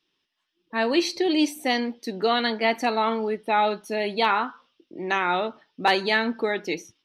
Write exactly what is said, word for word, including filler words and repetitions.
I wish to listen to Gonna Get Along Without uh, Ya Now by Ian Curtis.